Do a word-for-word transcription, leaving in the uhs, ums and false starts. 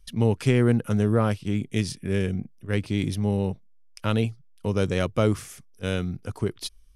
more Kieran, and the Reiki is um, Reiki is more Annie, although they are both um, equipped